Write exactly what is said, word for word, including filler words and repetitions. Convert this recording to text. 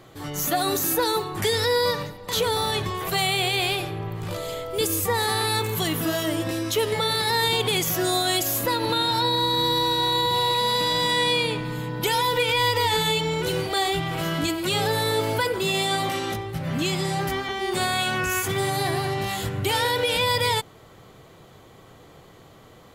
Dòng sông cứ trôi về, đi xa vời vời trôi mãi để rồi sang mai. Đã biết anh nhưng mây nhìn nhớ vẫn yêu như ngày xưa. Đã biết anh